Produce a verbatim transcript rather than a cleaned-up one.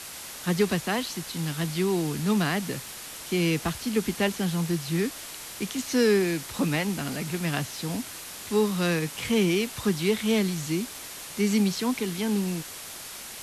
Radio Passage, c'est une radio nomade qui est partie de l'hôpital Saint-Jean-de-Dieu et qui se promène dans l'agglomération pour créer, produire, réaliser des émissions qu'elle vient nous